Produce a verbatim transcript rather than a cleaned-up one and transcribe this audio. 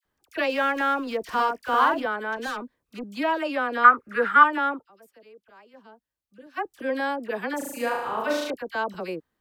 क्रयाणां यथा कार्यानानां विद्यालयानां गृहाणाम् अवसरे प्रायः बृहत् ऋणग्रहणस्य आवश्यकता भवेत्।